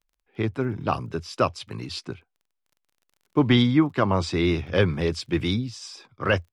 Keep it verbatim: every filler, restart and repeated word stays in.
heter landets statsminister. På bio kan man se ömhetsbevis, rätt